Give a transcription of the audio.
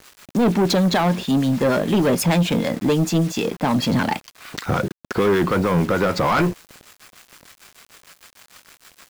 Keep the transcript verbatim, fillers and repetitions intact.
内部征召提名的立委参选人林金杰到我们现场来。好，各位观众大家早安。